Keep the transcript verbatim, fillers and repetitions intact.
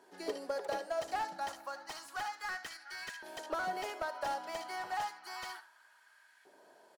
King, but I no get time for this weather. Money, but I be the main thing.